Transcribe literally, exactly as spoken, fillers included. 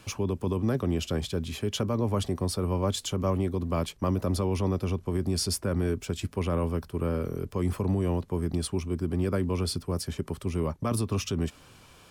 doszło do podobnego nieszczęścia dzisiaj, trzeba go właśnie konserwować, trzeba o niego dbać. Mamy tam założone też odpowiednie systemy przeciwpożarowe, które poinformują odpowiednie służby, gdyby nie daj Boże sytuacja się powtórzyła. Bardzo troszczymy się.